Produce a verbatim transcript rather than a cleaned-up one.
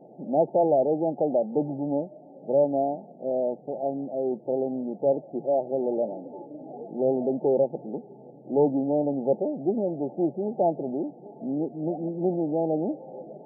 macha allah région Kolda dégg bu ma vraiment fu am ay problème yu tar ci xeex wala leneen loolu dañ koy rafetlu léegi ñoo nañu voté gis ngeen ko fii suñu centre bi nit ñi ñoo nañu